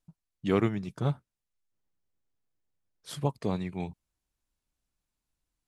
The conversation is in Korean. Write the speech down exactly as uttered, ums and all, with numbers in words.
여름이니까 수박도 아니고